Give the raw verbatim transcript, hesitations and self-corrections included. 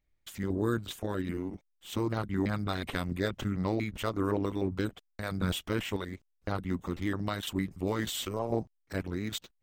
Few words for you, so that you and I can get to know each other a little bit, and especially, that you could hear my sweet voice so, at least,